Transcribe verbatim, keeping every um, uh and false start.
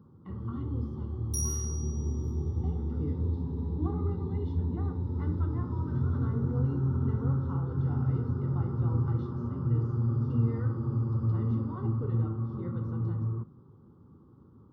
And I was like, wow, thank you. What a revelation. Yeah. And from that moment on, I really never apologized if I felt I should sing this here. Sometimes you want to put it up here, but sometimes